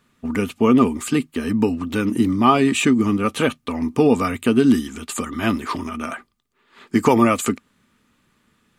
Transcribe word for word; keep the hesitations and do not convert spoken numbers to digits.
Mordet på en ung flicka i Boden i maj tjugohundratretton påverkade livet för människorna där. Vi kommer att för